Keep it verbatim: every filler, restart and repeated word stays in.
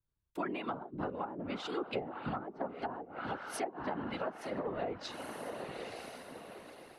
पूर्णिमा भगवान विष्णु के पाँच अवतार सप्तम दिवस से हो अछि।